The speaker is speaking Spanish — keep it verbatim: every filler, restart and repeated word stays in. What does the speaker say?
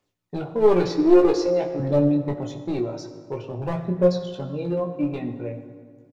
El juego recibió reseñas generalmente positivas por sus gráficas, sonido y gameplay.